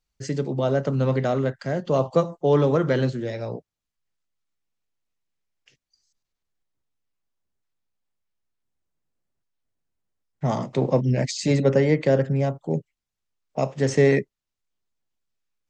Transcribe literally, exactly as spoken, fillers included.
जैसे जब उबाला तब नमक डाल रखा है तो आपका ऑल ओवर बैलेंस हो जाएगा वो। हाँ तो अब नेक्स्ट चीज बताइए क्या रखनी है आपको। आप जैसे